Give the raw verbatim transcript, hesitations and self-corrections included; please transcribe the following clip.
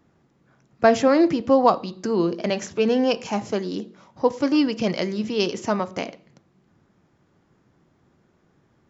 By showing people what we do and explaining it carefully, hopefully we can alleviate some of that